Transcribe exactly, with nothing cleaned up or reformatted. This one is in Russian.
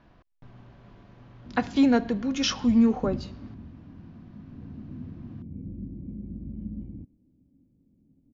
Афина, ты будешь хуйню хоть?